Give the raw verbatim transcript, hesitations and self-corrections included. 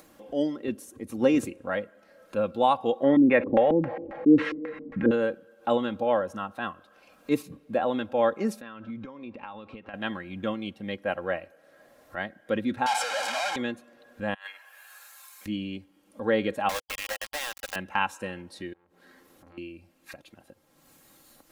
only, it's, it's lazy, right? The block will only get called if the element bar is not found. If the element bar is found, you don't need to allocate that memory. You don't need to make that array, right? But if you pass it as an argument, then the array gets allocated in advance and passed into the fetch method.